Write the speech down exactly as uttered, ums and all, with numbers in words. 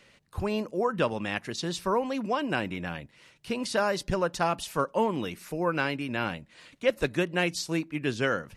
queen or double mattresses for only one hundred ninety-nine dollars. King-size pillow tops for only four hundred ninety-nine dollars. Get the good night's sleep you deserve.